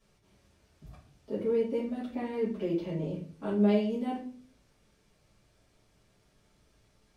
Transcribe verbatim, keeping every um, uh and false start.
Dydw i ddim ar gael bryd hynny, ond mae un ar